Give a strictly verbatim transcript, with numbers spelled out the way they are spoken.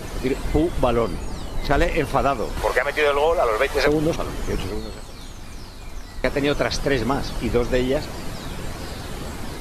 Un balón. Sale enfadado. Porque ha metido el gol a los veinte segundos, a los dieciocho segundos. Ha tenido otras tres más y dos de ellas